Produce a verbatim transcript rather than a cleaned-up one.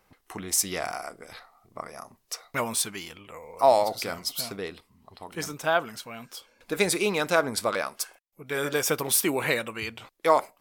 polisiär variant. Ja, en civil. Och ja, och en säga. civil. Antagligen. Finns det en tävlingsvariant? Det finns ju ingen tävlingsvariant. Och det, det sätter de stor heder vid. Ja,